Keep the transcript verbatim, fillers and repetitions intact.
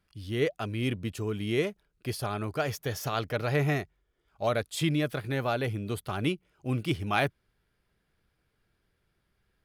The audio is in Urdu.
یہ امیر بچولئے کسانوں کا استحصال کر رہے ہیں اور اچھی نیت رکھنے والے ہندوستانی ان کی حمایت